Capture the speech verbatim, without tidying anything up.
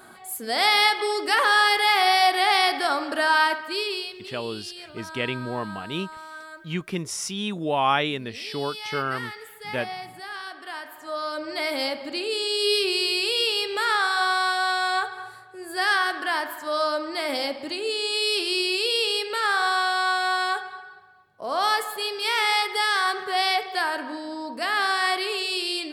Cello is, is getting more money. You can see why in the short term that